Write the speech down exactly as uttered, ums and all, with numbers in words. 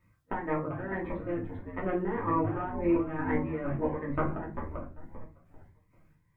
find out what they're interested in, and then now we have the idea of what we're going to talk about.